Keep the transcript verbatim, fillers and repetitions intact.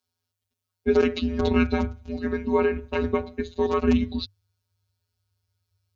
Eraikin horretan mugimenduaren hainbat ezaugarri ikusi.